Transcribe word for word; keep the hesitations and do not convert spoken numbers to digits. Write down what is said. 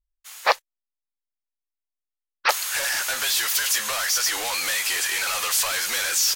I bet you fifty bucks that you won't make it in another five minutes.